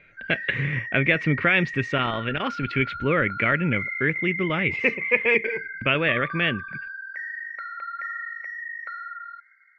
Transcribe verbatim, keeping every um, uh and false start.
I've got some crimes to solve and also to explore a garden of earthly delights. By the way, I recommend